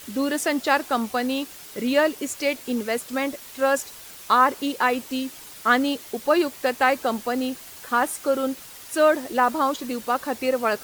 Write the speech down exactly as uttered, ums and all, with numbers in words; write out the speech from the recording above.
दूरसंचार company, real estate investment trust REIT आनी उपयुक्तताय कंपनी खास करून चड लाभांश दिवपा खातीर वळख